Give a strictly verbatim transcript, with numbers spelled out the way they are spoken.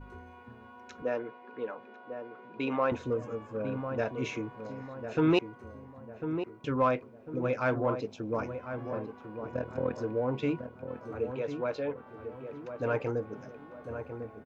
then you know, then be mindful of, of uh, mindful that issue. Uh, that for me, issue. for me to write the way I want it to write, the way I want it to write, that voids the warranty, but it gets wetter, then I can live with that. Then I can live with that.